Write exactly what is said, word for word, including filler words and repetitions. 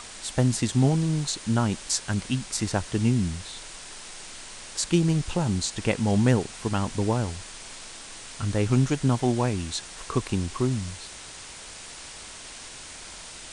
spends his mornings, nights and eats his afternoons scheming plans to get more milk from out the well, and a hundred novel ways of cooking prunes.